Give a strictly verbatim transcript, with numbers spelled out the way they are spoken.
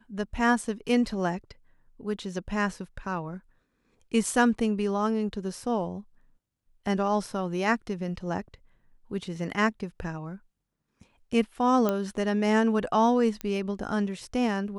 The passive intellect, which is a passive power, is something belonging to the soul, and also the active intellect, which is an active power, it follows that a man would always be able to understand